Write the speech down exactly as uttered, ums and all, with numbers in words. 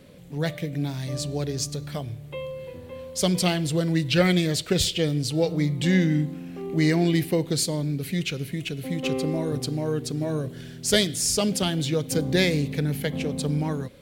recognize what is to come. Sometimes when we journey as Christians, what we do, we only focus on the future, the future, the future, tomorrow, tomorrow, tomorrow. Saints, sometimes your today can affect your tomorrow.